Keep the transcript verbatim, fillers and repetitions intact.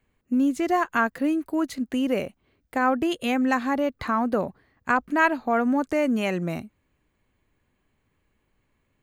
ᱱᱤᱡᱮᱨᱟᱜ ᱟᱹᱠᱷᱨᱤᱧ ᱠᱩᱪ ᱛᱤᱨᱮ ᱠᱟᱹᱣᱰᱤ ᱮᱢ ᱞᱟᱦᱟᱨᱮ ᱴᱷᱟᱣ ᱫᱚ ᱟᱯᱱᱟᱨ ᱦᱚᱲᱢᱚ ᱛᱮ ᱧᱮᱞ ᱢᱮ ᱾